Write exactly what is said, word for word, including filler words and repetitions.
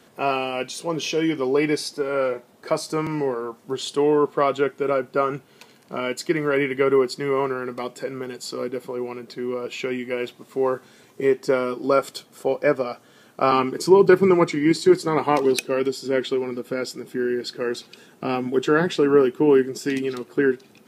I uh, just wanted to show you the latest uh, custom or restore project that I've done. Uh, it's getting ready to go to its new owner in about ten minutes, so I definitely wanted to uh, show you guys before it uh, left forever. Um, it's a little different than what you're used to. It's not a Hot Wheels car. This is actually one of the Fast and the Furious cars, um, which are actually really cool. You can see, you know, clear